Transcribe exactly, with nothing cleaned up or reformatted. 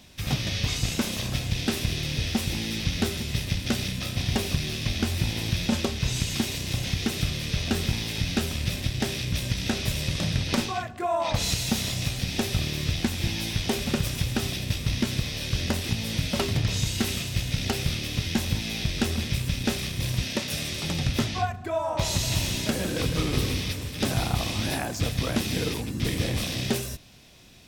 As a brand new meaning.